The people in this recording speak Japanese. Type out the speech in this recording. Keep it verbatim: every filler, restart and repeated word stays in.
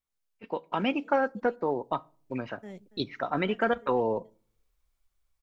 結構アメリカだと、あ、ごめんなさはい。い。いいですか。アメリカだと、